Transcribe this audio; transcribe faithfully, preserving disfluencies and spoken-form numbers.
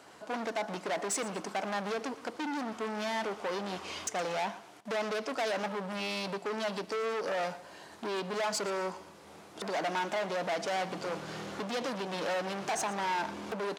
pun tetap digratisin gitu karena dia tuh kepingin punya ruko ini sekali ya. Dan dia tuh kayak menghubungi dukunnya gitu, uh, dibilang suruh juga ada mantra yang dia baca gitu. Dia tuh gini, uh, minta sama duit